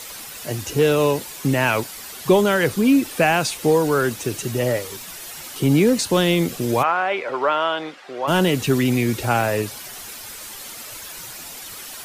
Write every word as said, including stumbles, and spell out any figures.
until now. Golnar, if we fast forward to today, can you explain why Iran wanted to renew ties